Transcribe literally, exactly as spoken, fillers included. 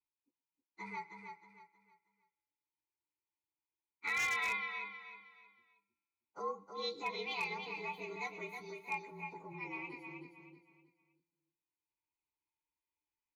Ajá, ajá, ajá. Ok, la primera, ¿no? Pero la segunda, pues, pues, está como, como a la